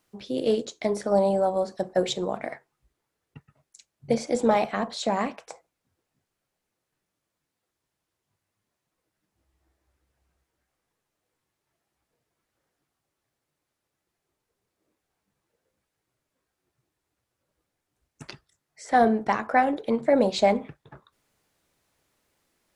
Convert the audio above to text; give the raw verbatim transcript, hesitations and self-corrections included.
pH and salinity levels of ocean water. This is my abstract. Some background information.